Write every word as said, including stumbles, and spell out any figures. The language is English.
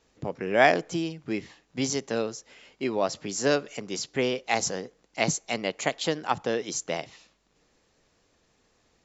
popularity with visitors, it was preserved and displayed as a as an attraction after its death.